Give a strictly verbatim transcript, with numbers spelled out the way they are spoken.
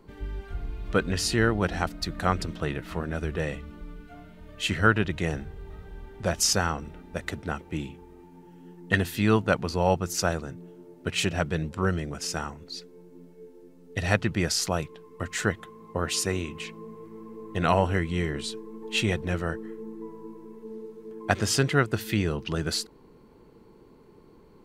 But Nasir would have to contemplate it for another day. She heard it again, that sound that could not be, in a field that was all but silent, but should have been brimming with sounds. It had to be a sleight or trick or a sage. In all her years, she had never... At the center of the field lay the